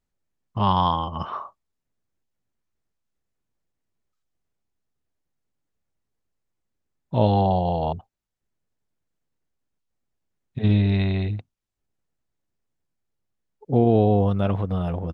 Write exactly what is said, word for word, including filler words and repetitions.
ああ、ああ、ええ、おー、なるほど、なるほ